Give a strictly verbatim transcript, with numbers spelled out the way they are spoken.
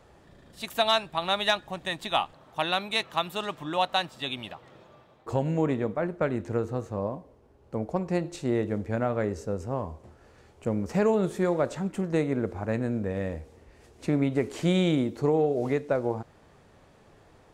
식상한 박람회장 콘텐츠가 관람객 감소를 불러왔다는 지적입니다. 건물이 좀 빨리빨리 들어서서 또 콘텐츠에 좀 변화가 있어서 좀 새로운 수요가 창출되기를 바라는데 지금 이제 기 들어오겠다고